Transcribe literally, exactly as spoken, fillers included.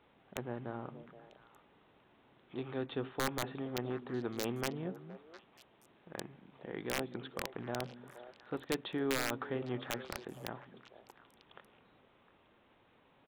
and then um, you can go to full messaging menu through the main menu, and there you go, you can scroll up and down. So let's get to uh, create a new text message now.